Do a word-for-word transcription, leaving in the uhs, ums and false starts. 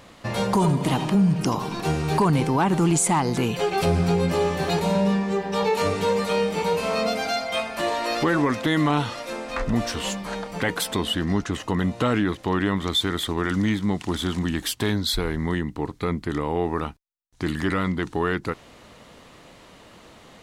Contrapunto con Eduardo Lizalde. Vuelvo al tema. Muchos textos y muchos comentarios podríamos hacer sobre el mismo, pues es muy extensa y muy importante la obra del grande poeta.